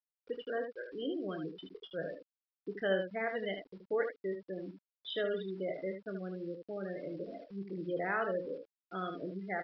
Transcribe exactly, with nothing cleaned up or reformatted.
to trust or anyone that you can trust, because having that support system shows you that there's someone in your corner and that you can get out of it, um, and you have